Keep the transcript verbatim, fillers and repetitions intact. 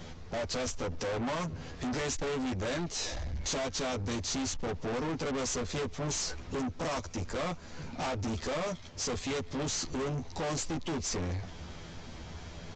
pe această temă, fiindcă este evident, ceea ce a decis poporul trebuie să fie pus în practică, adică să fie pus în Constituție.